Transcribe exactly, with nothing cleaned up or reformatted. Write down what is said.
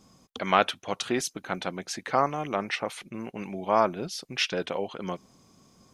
Er malte Porträts bekannter Mexikaner, Landschaften und Murales und stellte auch immer